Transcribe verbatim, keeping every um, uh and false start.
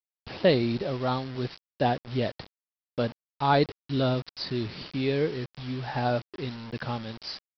played around with that yet, but I'd love to hear if you have in the comments